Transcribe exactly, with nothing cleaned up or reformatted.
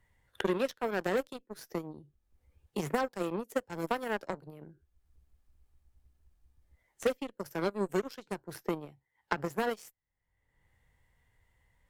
który mieszkał na dalekiej pustyni i znał tajemnicę panowania nad ogniem. Zefir postanowił wyruszyć na pustynię, aby znaleźć